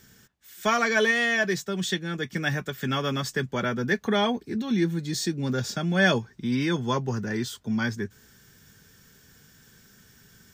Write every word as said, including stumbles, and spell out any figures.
Fala galera, estamos chegando aqui na reta final da nossa temporada The Crawl e do livro de Segunda Samuel, e eu vou abordar isso com mais detalhes.